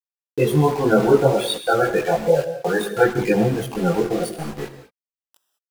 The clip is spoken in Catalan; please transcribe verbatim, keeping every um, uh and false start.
És molt conegut a les cicames de Cap Verd, però és pràcticament desconegut a les Antilles.